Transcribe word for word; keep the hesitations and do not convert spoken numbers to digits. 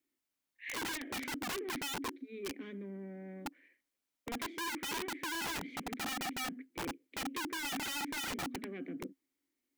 その時、あのー、私はフランス語が仕事ができなくて、結局フランス人の方々と